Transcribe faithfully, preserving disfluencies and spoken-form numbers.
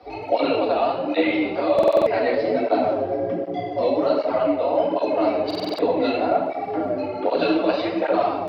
오늘보다 내일이 더 잘할 수 있는 날, 억울한 사람도 억울한 일도 없는 날, 도전과 실패가